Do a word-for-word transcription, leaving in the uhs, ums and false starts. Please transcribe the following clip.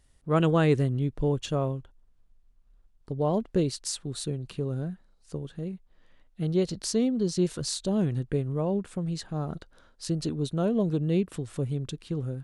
Run away then, you poor child. The wild beasts will soon kill her, thought he, and yet it seemed as if a stone had been rolled from his heart, since it was no longer needful for him to kill her.